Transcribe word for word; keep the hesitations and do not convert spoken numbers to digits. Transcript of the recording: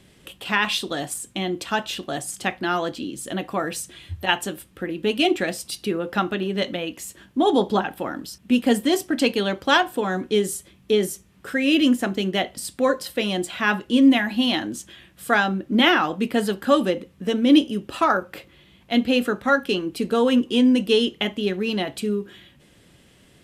cashless and touchless technologies. And of course, that's of pretty big interest to a company that makes mobile platforms, because this particular platform is, is creating something that sports fans have in their hands from now, because of COVID. The minute you park and pay for parking, to going in the gate at the arena, to